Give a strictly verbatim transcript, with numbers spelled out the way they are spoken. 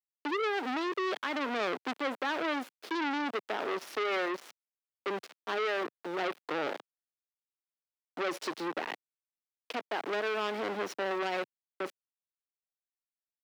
You know, maybe, I don't know, because that was, he knew that that was Sawyer's entire life goal, was to do that. Kept that letter on him his whole life.